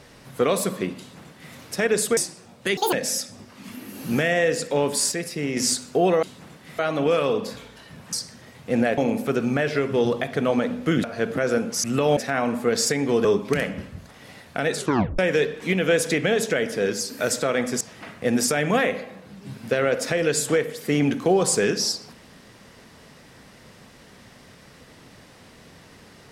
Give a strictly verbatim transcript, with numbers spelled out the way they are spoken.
Philosophy. Taylor Swift's big business. Mayors of cities all around the world in their home for the measurable economic boost her presence long town for a single will bring. And it's to say that university administrators are starting to in the same way. There are Taylor Swift-themed courses